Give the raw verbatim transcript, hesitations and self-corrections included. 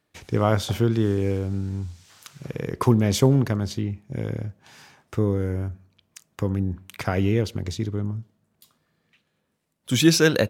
Det var selvfølgelig øh, kulminationen, kan man sige, øh, på, øh, på min karriere, hvis man kan sige det på den måde. Du siger selv, at